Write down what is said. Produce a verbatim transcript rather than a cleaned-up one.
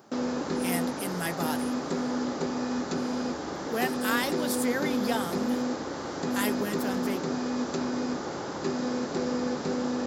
and in my body. When I was very young, I went on vacation.